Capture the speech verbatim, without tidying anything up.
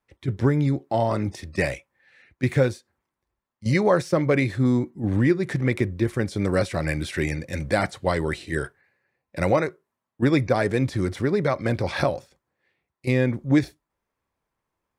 to bring you on today, because you are somebody who really could make a difference in the restaurant industry, and, and that's why we're here. And I want to really dive into, it's really about mental health. And with